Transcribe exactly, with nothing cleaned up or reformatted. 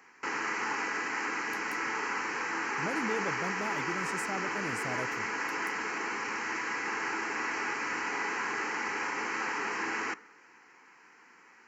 Mari ne babban ɗa a gidan su Sabo ƙanin Saratu.